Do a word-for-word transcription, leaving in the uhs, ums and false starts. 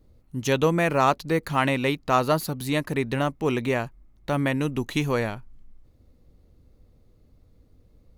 ਜਦੋਂ ਮੈਂ ਰਾਤ ਦੇ ਖਾਣੇ ਲਈ ਤਾਜ਼ਾ ਸਬਜ਼ੀਆਂ ਖ਼ਰੀਦਣਾ ਭੁੱਲ ਗਿਆ ਤਾਂ ਮੈਨੂੰ ਦੁਖੀ ਹੋਇਆ।